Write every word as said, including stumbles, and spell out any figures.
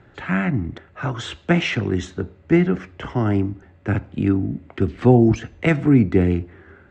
understand how special is the bit of time that you devote every day